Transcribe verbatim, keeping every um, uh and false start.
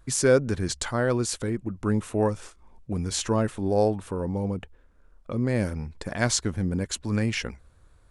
He said that his tireless fate would bring forth, when the strife lulled for a moment, a man to ask of him an explanation.